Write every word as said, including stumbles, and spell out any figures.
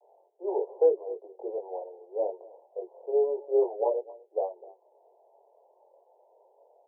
You will certainly be given one in the end, as soon as your one is done.